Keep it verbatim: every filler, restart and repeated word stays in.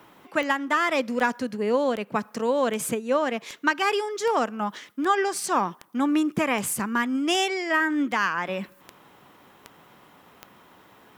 Quell'andare è durato due ore, quattro ore, sei ore, magari un giorno, non lo so, non mi interessa, ma nell'andare